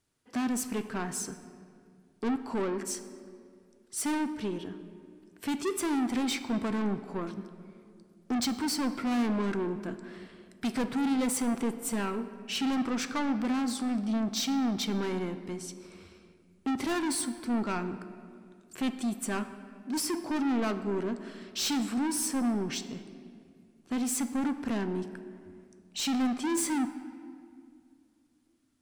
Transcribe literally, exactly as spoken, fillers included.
Tară spre casă. În colț se opriră. Fetița intră și cumpără un corn. Începuse o ploaie măruntă. Picăturile se întețeau și le împroșcau obrazul din ce în ce mai repezi. Intrară sub tungang. Fetița duse cornul la gură și vrut să muște, dar îi se păru prea mic și îl întinse în